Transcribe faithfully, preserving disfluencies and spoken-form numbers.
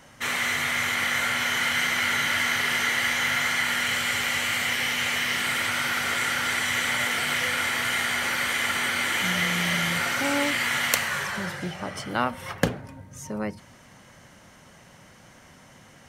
Okay, it must be hot enough. So I